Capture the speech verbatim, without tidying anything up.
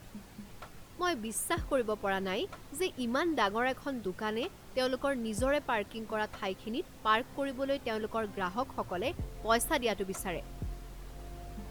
মই বিশ্বাস কৰিব পৰা নাই যে ইমান ডাঙৰ এখন দোকানে তেওঁলোকৰ নিজৰে পাৰ্কিং কৰা ঠাইখিনিত পাৰ্ক কৰিবলৈ তেওঁলোকৰ গ্ৰাহকসকলে পইচা দিয়াটো বিচাৰে।